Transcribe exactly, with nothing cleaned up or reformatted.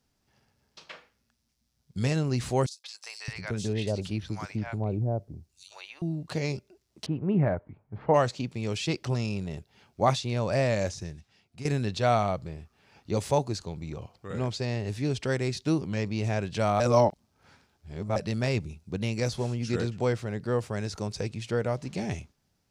mentally force to think that they gotta, do, they gotta keep, somebody, keep somebody happy. When you can't keep me happy, as far as keeping your shit clean and washing your ass and getting a job, and your focus gonna be off. Right. You know what I'm saying? If you're a straight A student, maybe you had a job. Hello. Everybody then maybe. But then guess what? When you Stretch. get this boyfriend or girlfriend, it's gonna take you straight out the game.